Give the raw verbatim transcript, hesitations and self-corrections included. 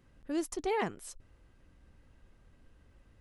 Who is to dance?